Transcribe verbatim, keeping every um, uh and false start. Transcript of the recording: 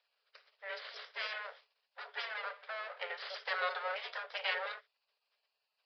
Le système OpenRepos et le système Android ont également